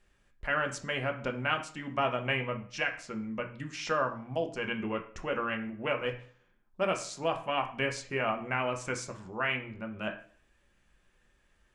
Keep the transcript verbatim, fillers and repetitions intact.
Parents may have denounced you by the name of Jackson, but you sure molted into a twittering Willie. Let us slough off this here analysis of rain and the